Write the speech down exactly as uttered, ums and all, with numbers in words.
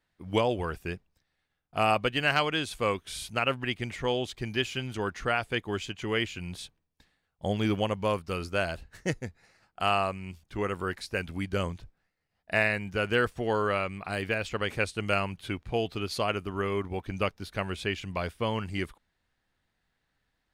well worth it. Uh, but you know how it is, folks. Not everybody controls conditions or traffic or situations. Only the one above does that, um, to whatever extent we don't. And uh, therefore, um, I've asked Rabbi Kestenbaum to pull to the side of the road. We'll conduct this conversation by phone. He, of